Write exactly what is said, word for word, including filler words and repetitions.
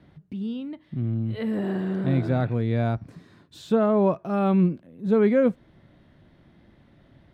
bean. Mm. Exactly, yeah. So, um, so we go